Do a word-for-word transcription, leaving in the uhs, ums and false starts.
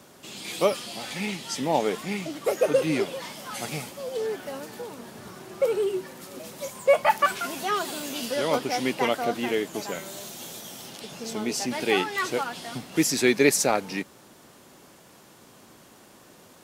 Oh, si muove. Oddio. Ma che? Vediamo se un libro. Vediamo quanto ci mettono a capire che cos'è. Sono messi in tre. Cioè, questi sono i tre saggi.